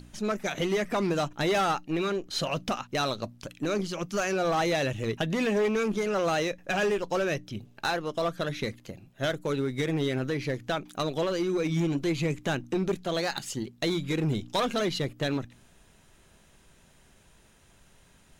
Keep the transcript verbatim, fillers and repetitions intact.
marka xilliyo kamid ah ayaa niman socoto ah yaa la qabtay nimankii socotada in la laayaa la rabay hadii la rabay nimankii in la laayo waxa la qolabaatiin arba qolo kala sheegteen heerkooda way garanayeen haday sheegtaan ama qolada iyagu ay yihiin haday sheegtaan in birta laga asli ay garanayeen qolo kala sheegtaan marka